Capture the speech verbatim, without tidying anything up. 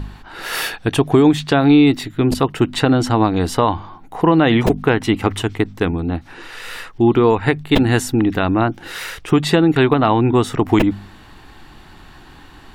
저 고용시장이 지금 썩 좋지 않은 상황에서 코로나십구까지 겹쳤기 때문에 우려했긴 했습니다만 좋지 않은 결과 나온 것으로 보이고